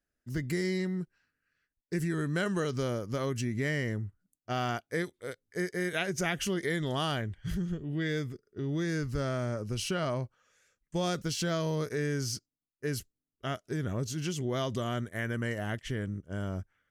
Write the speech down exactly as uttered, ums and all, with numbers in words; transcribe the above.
the game, if you remember the the O G game, uh, it, it, it it's actually in line with with uh, the show, but the show is is uh, you know, it's just well done anime action. Uh,